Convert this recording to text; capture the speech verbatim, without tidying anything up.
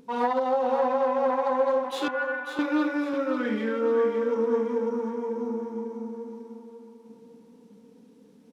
to you.